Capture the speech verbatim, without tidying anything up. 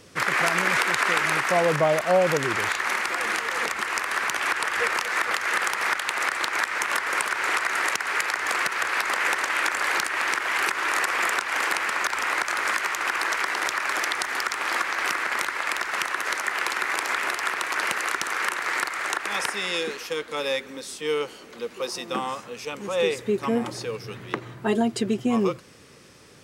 With the Prime Minister's statement, followed by all the leaders. Chers collègues, Monsieur le Président, j'aimerais commencer aujourd'hui. I'd like to begin